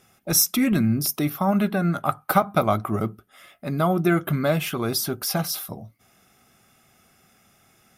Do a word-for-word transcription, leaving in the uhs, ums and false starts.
As students, they founded an a cappella group, and now they're commercially successful.